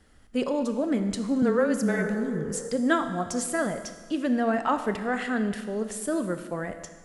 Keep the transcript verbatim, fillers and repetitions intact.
The old woman to whom the rosemary belongs did not want to sell it, even though I offered her a handful of silver for it.